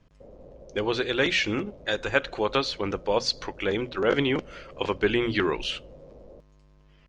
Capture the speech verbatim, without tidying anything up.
There was elation at the headquarters when the boss proclaimed revenue of a billion euros.